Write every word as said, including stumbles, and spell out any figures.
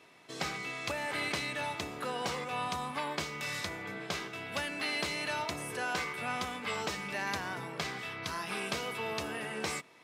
Where did it all go wrong? When did it all start crumbling down? I hear your voice.